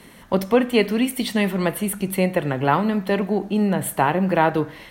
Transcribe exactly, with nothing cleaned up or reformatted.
Odprt je turistično-informacijski center na Glavnem trgu in na Starem gradu,